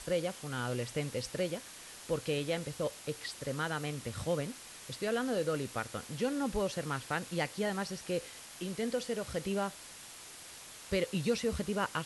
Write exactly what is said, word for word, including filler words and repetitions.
estrella, fue una adolescente estrella, porque ella empezó extremadamente joven. Estoy hablando de Dolly Parton. Yo no puedo ser más fan, y aquí además es que intento ser objetiva, pero y yo soy objetiva